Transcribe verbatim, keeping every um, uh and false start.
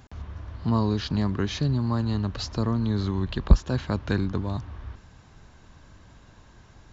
малыш не обращай внимания на посторонние звуки поставь отель два